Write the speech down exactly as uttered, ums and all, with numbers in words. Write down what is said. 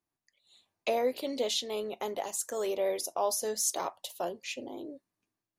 Air conditioning and escalators also stopped functioning.